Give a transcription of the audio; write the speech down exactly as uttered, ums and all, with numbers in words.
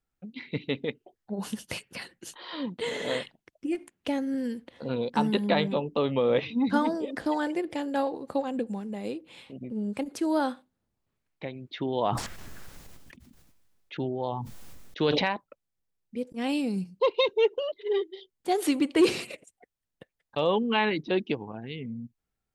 Ủa, tiết canh. Ờ, Tiết canh. ừ, ăn tiết canh Ừm, không tôi mời. không, không ăn tiết canh đâu, không ăn được món đấy. Ừm, canh chua. Canh chua, chua, chua chát. Biết ngay. ChatGPT. Không, ai lại chơi kiểu ấy.